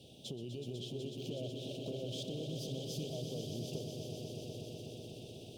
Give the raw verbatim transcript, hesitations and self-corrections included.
So we did this week, uh, uh, students, and let's see how it goes.